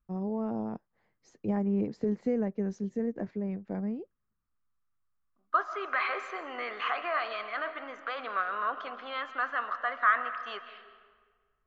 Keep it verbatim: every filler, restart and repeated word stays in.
فهو س- يعني سلسلة كده، سلسلة أفلام، فاهماني؟ بصي، بحس ان الحاجة، يعني انا بالنسبة لي م- ممكن في ناس مثلا مختلفة عني كتير.